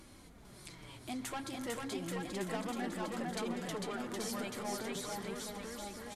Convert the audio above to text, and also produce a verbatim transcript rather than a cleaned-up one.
In twenty fifteen, your government will continue to work with stakeholders